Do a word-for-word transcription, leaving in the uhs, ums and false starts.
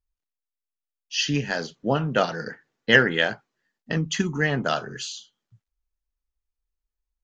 She has one daughter, Aria, and two granddaughters.